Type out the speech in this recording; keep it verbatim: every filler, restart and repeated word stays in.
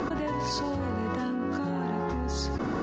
del sole dà ancora più